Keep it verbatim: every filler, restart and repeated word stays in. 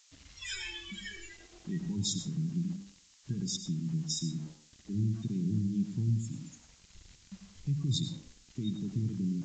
E poi si torna per spingersi oltre ogni confine. È così che il potere della